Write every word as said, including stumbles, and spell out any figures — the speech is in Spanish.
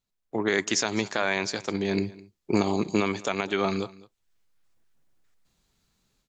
porque quizás mis cadencias también no, no me están ayudando.